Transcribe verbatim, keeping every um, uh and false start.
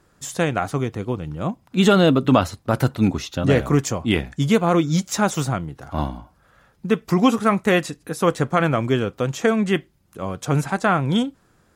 수사에 나서게 되거든요. 이전에 또 맡았던 곳이잖아요. 네, 그렇죠. 예. 이게 바로 이 차 수사입니다. 어. 근데 불구속 상태에서 재판에 넘겨졌던 최영집 전 사장이